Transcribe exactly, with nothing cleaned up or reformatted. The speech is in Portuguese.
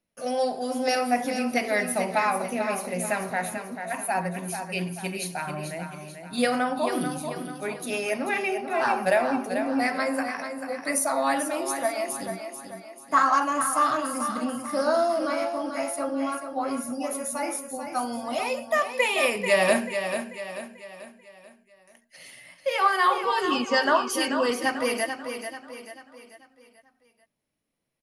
Com os meus aqui do interior de São Paulo, tem uma expressão que eu acho muito engraçada que eles, que eles, que eles falam, né? E eu não corrijo, porque não é nem palavrão e tudo, né? Mas, mas o pessoal olha meio estranho assim. Tá lá na sala, eles brincando, aí acontece alguma coisinha, você só escuta um eita, pega! Eu não corrijo, eu não tiro o eita, pega.